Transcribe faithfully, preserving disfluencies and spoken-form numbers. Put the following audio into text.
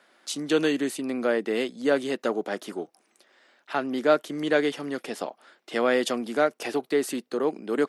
진전을 이룰 수 있는가에 대해 이야기했다고 밝히고 한미가 긴밀하게 협력해서 대화의 전기가 계속될 수 있도록 노력